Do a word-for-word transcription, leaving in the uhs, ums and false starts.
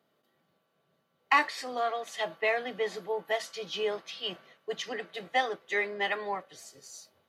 Axolotls have barely visible vestigial teeth which would have developed during metamorphosis.